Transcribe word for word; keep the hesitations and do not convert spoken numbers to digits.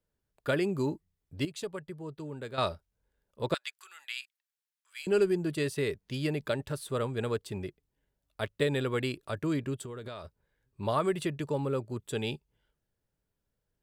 కళింగు దీక్షపట్టిపోతూ వుండగా ఒక దిక్కునుండి వీణుల విందు చేసే తీయని కంఠస్వరం వినవచ్చింది అట్టే నిలబడి అటూ ఇటూ చూడగా మామిడి చెట్టుకొమ్మలో కూర్చుని.